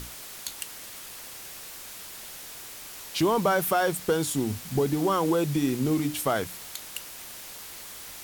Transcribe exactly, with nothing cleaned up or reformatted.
She wan buy five pencil, but the one wey dey no reach five.